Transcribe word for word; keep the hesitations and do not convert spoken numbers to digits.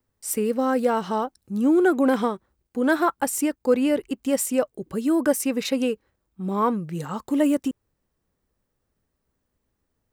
सेवायाः न्यूनगुणः पुनः अस्य कोरियर् इत्यस्य उपयोगस्य विषये मां व्याकुलयति।